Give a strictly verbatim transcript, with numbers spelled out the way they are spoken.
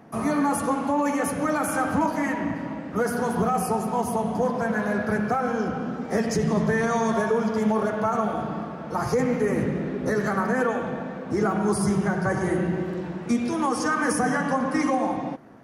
Piernas con todo y espuelas se aflojen, nuestros brazos no soporten en el pretal el chicoteo del último reparo, la gente, el ganadero y la música calle. Y tú nos llames allá contigo